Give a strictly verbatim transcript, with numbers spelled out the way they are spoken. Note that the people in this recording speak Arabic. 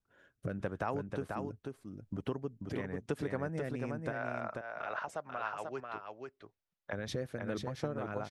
فانت بتعود فانت بتعود طفل، طفل بتربط يعني بتربط الطفل يعني كمان الطفل يعني كمان انت يعني انت على حسب ما على حسب ما عودته. عودته. انا شايف ان انا شايف ان البشر على